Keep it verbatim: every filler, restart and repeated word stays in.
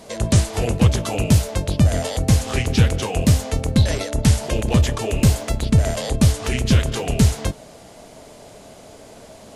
Robotico, Rejecto, Robotico, Rejecto.